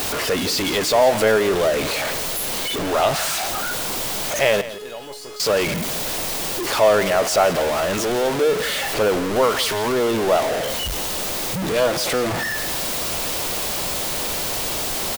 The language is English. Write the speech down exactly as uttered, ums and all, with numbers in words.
that you see, it's all very, like, rough, and it almost looks like coloring outside the lines a little bit, but it works really well. Yeah, it's true.